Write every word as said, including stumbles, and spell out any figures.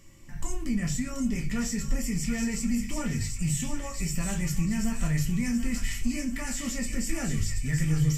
Combinación de clases presenciales y virtuales, y solo estará destinada para estudiantes y en casos especiales, ya que los